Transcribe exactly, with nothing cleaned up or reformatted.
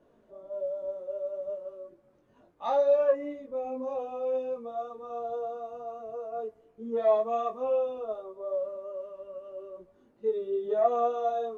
Ay mama mama ya mama ya